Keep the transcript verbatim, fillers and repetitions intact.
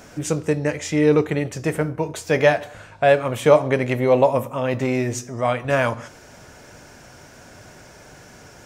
something next year, looking into different books to get. Um, I'm sure I'm going to give you a lot of ideas right now.